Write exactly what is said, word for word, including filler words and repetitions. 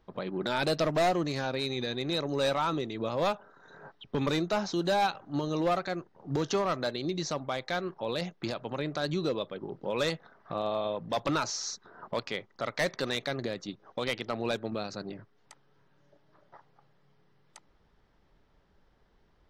Bapak Ibu. Nah, ada terbaru nih hari ini, dan ini mulai rame nih, bahwa pemerintah sudah mengeluarkan bocoran, dan ini disampaikan oleh pihak pemerintah juga Bapak Ibu, oleh uh, Bappenas. Oke, terkait kenaikan gaji. Oke, kita mulai pembahasannya.